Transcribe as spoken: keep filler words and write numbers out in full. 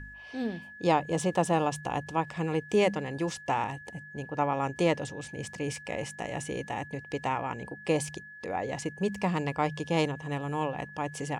Mm. Ja, ja sitä sellaista, että vaikka hän oli tietoinen just tämä, että, että niin kuin tavallaan tietoisuus niistä riskeistä ja siitä, että nyt pitää vaan niin kuin keskittyä. Ja sitten mitkähän ne kaikki keinot hänellä on olleet, paitsi se